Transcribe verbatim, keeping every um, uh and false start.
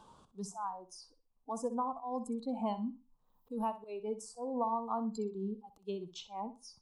Besides, was it not all due to him, who had waited so long on duty at the gate of chance?